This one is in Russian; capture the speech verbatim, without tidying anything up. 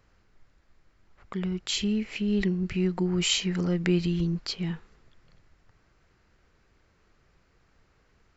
включи фильм бегущий в лабиринте